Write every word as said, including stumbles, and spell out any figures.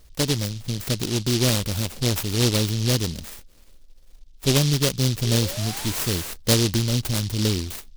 Ferdinand said it would be well to have horses always in readiness, for when we get the information which we seek, there will be no time to lose.